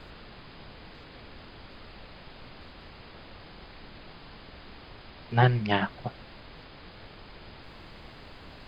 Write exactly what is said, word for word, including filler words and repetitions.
นั่นไง